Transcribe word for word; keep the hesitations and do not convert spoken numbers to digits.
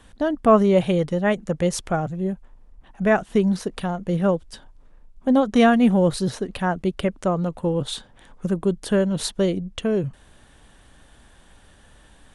Don't bother your head, it ain't the best part of you, about things that can't be helped. We're not the only horses that can't be kept on the course, with a good turn of speed too.